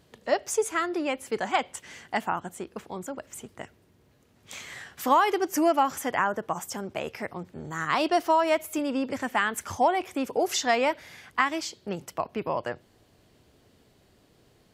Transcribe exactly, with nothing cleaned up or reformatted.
Ob sie das Handy jetzt wieder hat, erfahren Sie auf unserer Webseite. Freude über Zuwachs hat auch Bastian Baker. Und nein, bevor jetzt seine weiblichen Fans kollektiv aufschreien, er ist nicht Papi geworden.